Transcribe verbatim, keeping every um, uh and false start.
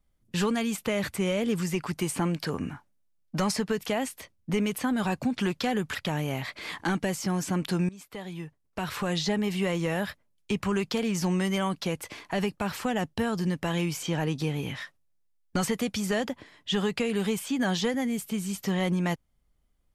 Journaliste à R T L et vous écoutez Symptômes. Dans ce podcast, des médecins me racontent le cas le plus carrière, un patient aux symptômes mystérieux, parfois jamais vus ailleurs, et pour lequel ils ont mené l'enquête, avec parfois la peur de ne pas réussir à les guérir. Dans cet épisode, je recueille le récit d'un jeune anesthésiste réanimateur